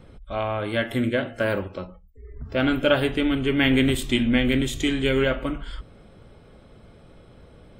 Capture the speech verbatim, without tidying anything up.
या ठिणग्या तयार होतात. त्यानंतर आहे ते म्हणजे मॅंगनीज स्टील. मॅंगनीज स्टील ज्यावेळी आपण